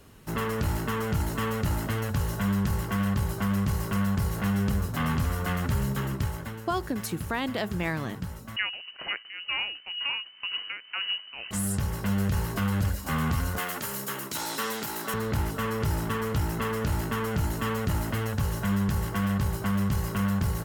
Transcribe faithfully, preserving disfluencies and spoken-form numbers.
Welcome to Friend of Marilyn.